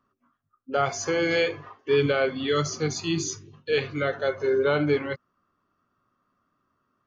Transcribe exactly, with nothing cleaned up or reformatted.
La sede de la Diócesis es la Catedral de Nuestra Señora de Lourdes.